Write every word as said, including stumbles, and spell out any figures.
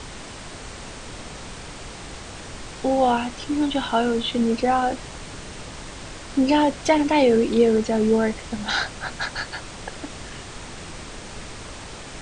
哇，听上去好有趣！你知道，你知道加拿大有也有个叫 York 的吗？